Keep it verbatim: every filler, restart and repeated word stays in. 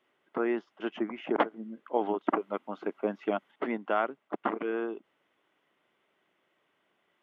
to jest rzeczywiście pewien owoc, pewna konsekwencja, pewien dar, który